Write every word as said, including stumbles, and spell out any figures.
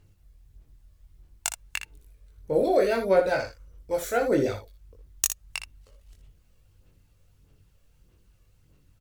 Wɔwɔ wo yawoa da a, wɔfrɛ wo yaw.